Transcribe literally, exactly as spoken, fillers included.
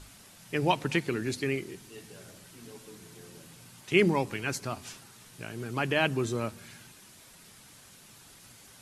In what particular? Just any? Did, uh, team roping. Team roping, that's tough. Yeah, amen. My dad was a